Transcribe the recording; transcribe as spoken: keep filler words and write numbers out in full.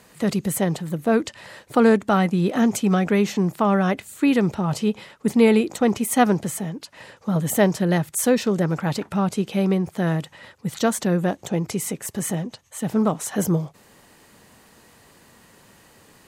thirty percent of the vote, followed by the anti-migration far-right Freedom Party with nearly twenty-seven percent, while the centre-left Social Democratic Party came in third with just over twenty-six percent. Stefan Boss has more.